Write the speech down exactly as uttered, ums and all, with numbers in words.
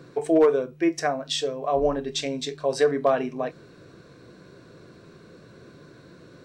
Before the big talent show, I wanted to change it because everybody like